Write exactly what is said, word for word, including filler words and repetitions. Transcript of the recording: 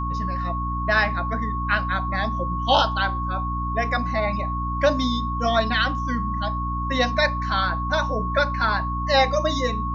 ใช่ไหมครับได้ครับก็คืออ่างอาบน้ำผมท่อตันครับและกำแพงเนี่ยก็มีรอยน้ำซึมครับเตียงก็ขาดผ้าห่มก็ขาดแอร์ก็ไม่เย็น